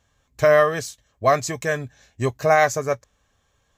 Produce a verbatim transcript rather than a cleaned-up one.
terrorist. Once you can, you class as a